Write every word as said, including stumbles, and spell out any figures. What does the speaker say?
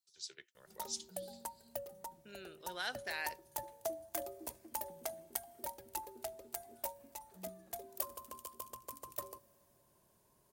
Pacific Northwest. Mm, I love that.